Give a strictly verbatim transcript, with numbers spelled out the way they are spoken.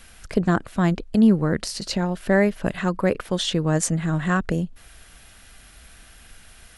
could not find any words to tell Fairyfoot how grateful she was and how happy.